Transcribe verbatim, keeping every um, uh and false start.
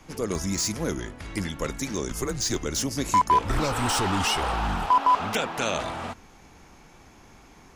A los diecinueve, en el partido de Francia versus México. Radio Solution. Data.